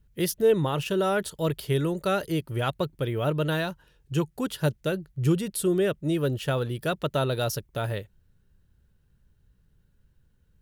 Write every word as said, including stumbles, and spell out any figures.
इसने martial arts और खेलों का एक व्यापक परिवार बनाया, जो कुछ हद तक जुजित्सु में अपनी वंशावली का पता लगा सकता है।